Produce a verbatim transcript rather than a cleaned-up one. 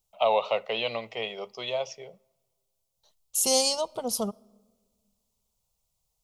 A Oaxaca yo nunca he ido. ¿Tú ya has ido? Sí he ido, pero solo